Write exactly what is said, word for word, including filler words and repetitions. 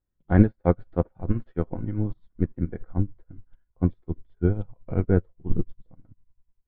Eines Tages traf Hans Hieronymus mit dem bekannten Konstrukteur Albert Rose zusammen.